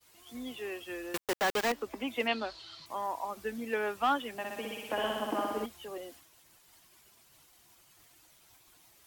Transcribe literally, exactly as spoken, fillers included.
puis je, je, cette adresse au public. J'ai même, en, en deux mille vingt, j'ai même fait une expérience insolite sur une...